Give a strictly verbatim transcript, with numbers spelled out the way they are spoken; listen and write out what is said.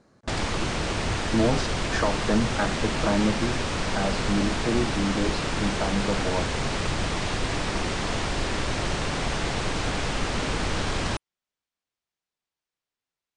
Most Shopton acted primarily as military leaders in times of war.